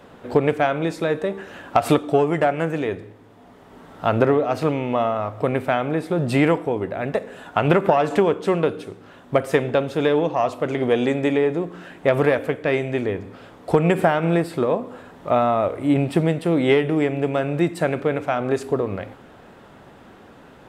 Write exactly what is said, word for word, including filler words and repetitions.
కొన్ని ఫ్యామిలీస్లో అయితే అసలు కోవిడ్ అన్నది లేదు, అందరూ అసలు మా కొన్ని ఫ్యామిలీస్లో జీరో కోవిడ్, అంటే అందరూ పాజిటివ్ వచ్చి ఉండొచ్చు బట్ సిమ్టమ్స్ లేవు, హాస్పిటల్కి వెళ్ళింది లేదు, ఎవరు ఎఫెక్ట్ అయ్యింది లేదు. కొన్ని ఫ్యామిలీస్లో ఇంచుమించు ఏడు ఎనిమిది మంది చనిపోయిన ఫ్యామిలీస్ కూడా ఉన్నాయి.